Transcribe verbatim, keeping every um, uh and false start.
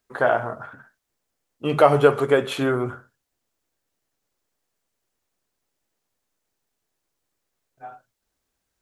Carro. Um carro de aplicativo.